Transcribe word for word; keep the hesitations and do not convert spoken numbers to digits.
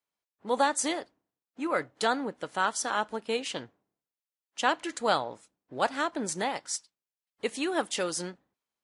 Well, that's it. You are done with the FAFSA application. Chapter twelve. What happens next? If you have chosen